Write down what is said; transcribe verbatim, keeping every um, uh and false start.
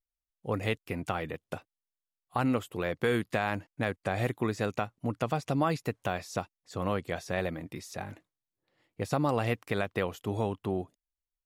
On hetken taidetta. Annos tulee pöytään, näyttää herkulliselta, mutta vasta maistettaessa se on oikeassa elementissään. Ja samalla hetkellä teos tuhoutuu